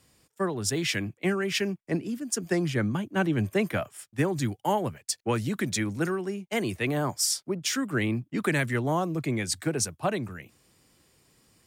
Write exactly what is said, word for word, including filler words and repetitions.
fertilization, aeration, and even some things you might not even think of. They'll do all of it, while you can do literally anything else. With TruGreen, you can have your lawn looking as good as a putting green.